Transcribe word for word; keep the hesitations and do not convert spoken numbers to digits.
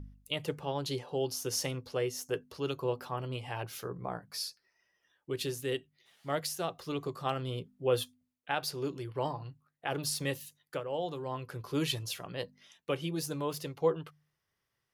anthropology holds the same place that political economy had for Marx, which is that Marx thought political economy was absolutely wrong. Adam Smith got all the wrong conclusions from it, but he was the most important